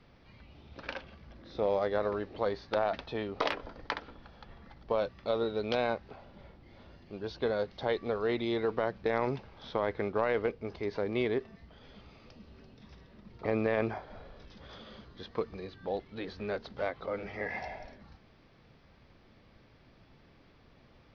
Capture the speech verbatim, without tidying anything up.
So I got to replace that too. But other than that, I'm just going to tighten the radiator back down so I can drive it in case I need it. And then just putting these bolt these nuts back on here.